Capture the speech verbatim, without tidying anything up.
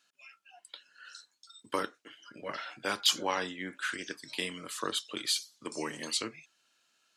But that's why you created the game in the first place, the boy answered.